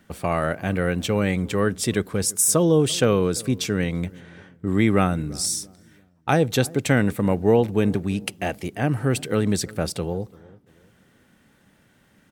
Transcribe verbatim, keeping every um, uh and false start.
far and are enjoying George Cedarquist's solo shows featuring reruns. I have just returned from a whirlwind week at the Amherst Early Music Festival.